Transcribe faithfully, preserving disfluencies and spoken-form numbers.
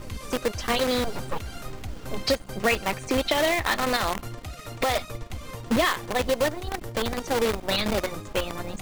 super tiny, just right next to each other. I don't know. But, yeah, like, it wasn't even Spain until we landed in Spain when they